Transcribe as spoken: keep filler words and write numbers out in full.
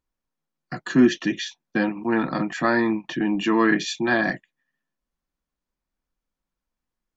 acoustics than when I'm trying to enjoy a snack